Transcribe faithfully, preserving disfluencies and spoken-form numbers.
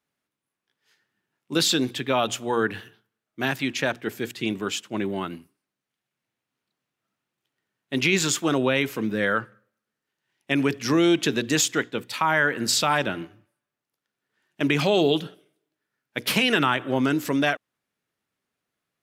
Listen to God's word, Matthew chapter fifteen, verse twenty-one. And Jesus went away from there and withdrew to the district of Tyre and Sidon. And behold, a Canaanite woman from that